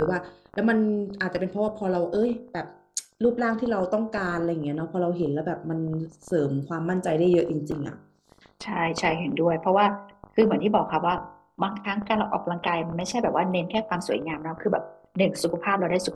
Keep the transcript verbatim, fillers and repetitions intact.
รือว่าแล้วมันอาจจะเป็นเพราะว่าพอเราเอ้ยแบบรูปร่างที่เราต้องการอะไรอย่างเงี้ยเนาะพอเราเห็นแล้วแบบมันเสริมความมั่นใจได้เยอะจริงๆอ่ะใช่ใช่เห็นด้วยเพราะว่าคือเหมือนที่บอกค่ะว่าบางครั้งการออกกำลังกายมันไม่ใช่แบบว่าเน้นแค่ความสวยงามนะคือแบบหนึ่งสุขภาพเราได้สุข